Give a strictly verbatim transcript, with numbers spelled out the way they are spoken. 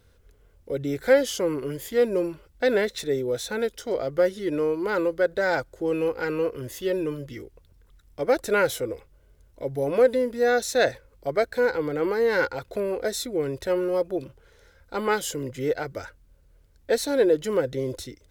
Ɔde kan som mfie num ɛna akyire yi wɔsane to aba yi no ma no bɛda akuo no ano mfie num bio. Ɔbɛtena so no, ɔbɔ mmɔden biara sɛ ɔbɛka amanaman a ako asi wɔn ntam no abom ama asomdwoe aba. Ɛsiane n'adwumaden nti,